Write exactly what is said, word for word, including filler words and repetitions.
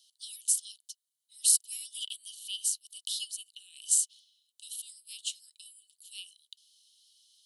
Lawrence looked her squarely in the face with accusing eyes, before which her own quailed.